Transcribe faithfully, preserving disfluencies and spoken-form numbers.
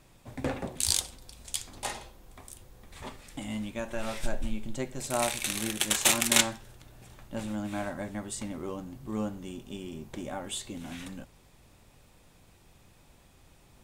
And you got that all cut. Now you can take this off, you can leave this on there. Doesn't really matter. I've never seen it ruin ruin the the outer skin on your nose.